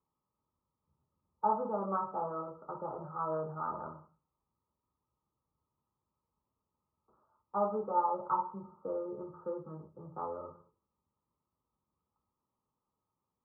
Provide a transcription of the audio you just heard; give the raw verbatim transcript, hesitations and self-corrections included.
Every day my sales are getting higher and higher. Every day I can see improvements in sales.